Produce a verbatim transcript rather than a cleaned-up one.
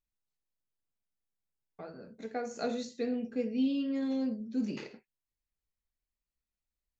Olha, por acaso, às vezes depende um bocadinho do dia.